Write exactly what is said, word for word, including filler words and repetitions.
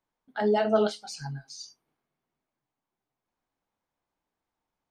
Al llarg de les façanes.